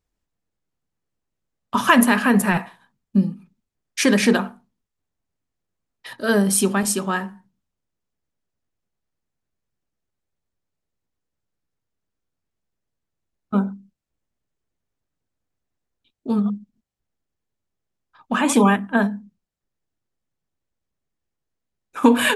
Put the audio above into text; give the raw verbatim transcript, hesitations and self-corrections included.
哦，汉菜汉菜，嗯，是的，是的，呃，喜欢喜欢。嗯嗯，我还喜欢，嗯，